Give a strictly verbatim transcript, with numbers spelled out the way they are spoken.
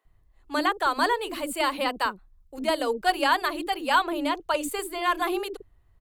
मला कामाला निघायचे आहे आता! उद्या लवकर या नाहीतर या महिन्यात पैसेच देणार नाही मी तु